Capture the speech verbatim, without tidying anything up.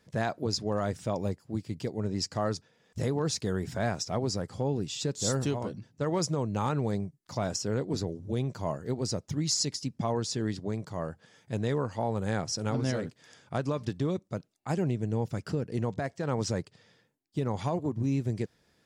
That was where I felt like we could get one of these cars. They were scary fast. I was like, holy shit. They're stupid. All, there was no non-wing class there. It was a wing car. It was a three sixty Power Series wing car, and they were hauling ass. And I and was like, I'd love to do it, but I don't even know if I could. You know, back then I was like, you know, how would we even get...